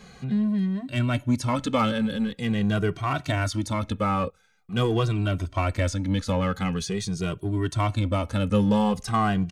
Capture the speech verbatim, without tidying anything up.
Mm-hmm. And like we talked about in, in, in another podcast, we talked about, no, it wasn't another podcast. I can mix all our conversations up, but we were talking about kind of the law of time